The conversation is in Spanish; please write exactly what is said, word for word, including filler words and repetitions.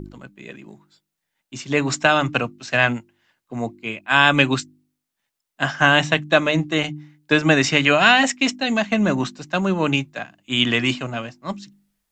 cuando me pedía dibujos. Y sí le gustaban, pero pues eran como que, ah, me gusta. Ajá, exactamente. Entonces me decía yo, ah, es que esta imagen me gustó, está muy bonita. Y le dije una vez, no, pues,